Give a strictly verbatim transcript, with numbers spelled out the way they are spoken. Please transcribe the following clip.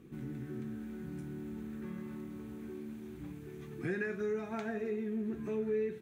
Whenever I'm away